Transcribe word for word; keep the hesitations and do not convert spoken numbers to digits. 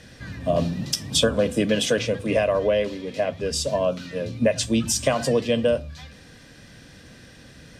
Um, certainly, if the administration, if we had our way, we would have this on the next week's council agenda.